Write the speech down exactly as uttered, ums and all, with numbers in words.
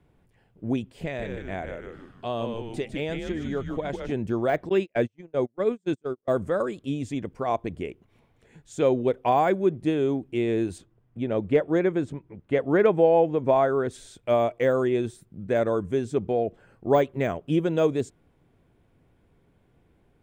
We can, Adam. Um, to answer your question directly, as you know, roses are, are very easy to propagate. So what I would do is, you know, get rid of his, get rid of all the virus uh, areas that are visible right now, even though this